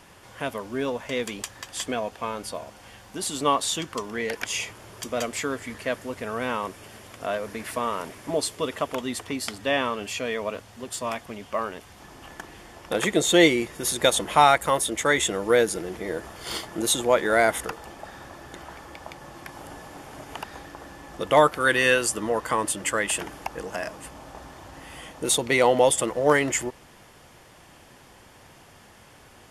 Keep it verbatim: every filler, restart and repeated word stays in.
have a real heavy smell of pine salt. This is not super rich, but I'm sure if you kept looking around, uh, it would be fine. I'm going to split a couple of these pieces down and show you what it looks like when you burn it. Now, as you can see, this has got some high concentration of resin in here, and this is what you're after. The darker it is, the more concentration it'll have. This will be almost an orange